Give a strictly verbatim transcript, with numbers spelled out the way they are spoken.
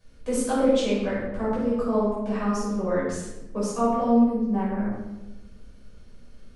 This other chamber, properly called the House of Lords, was oblong and narrow.